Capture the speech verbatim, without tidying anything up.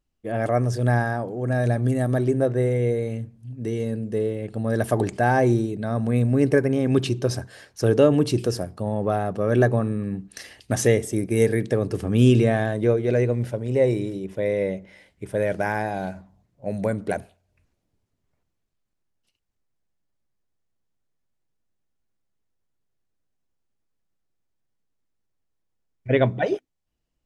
agarrándose una, una de las minas más lindas de, de, de- como de la facultad y no, muy, muy entretenida y muy chistosa. Sobre todo muy chistosa, como para verla con, no sé, si quieres reírte con tu familia. Yo, yo la vi con mi familia y fue, y fue de verdad un buen plan. ¿American Pie?